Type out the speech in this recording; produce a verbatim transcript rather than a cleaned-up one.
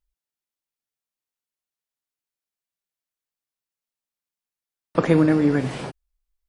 Okay, whenever you're ready.